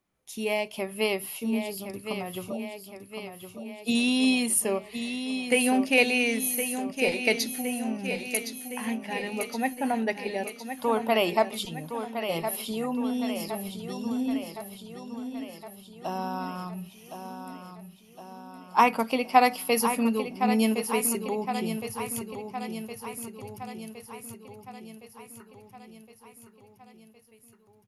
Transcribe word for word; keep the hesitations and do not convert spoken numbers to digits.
Que é, quer ver? Filme de zumbi comédia. Isso! Tem um que eles. Tem um que é tipo. Que é tipo. Ai, caramba, como é que é o nome daquele ator? Peraí, rapidinho. É filme zumbi. Ai, com aquele cara que fez o filme do menino do Facebook.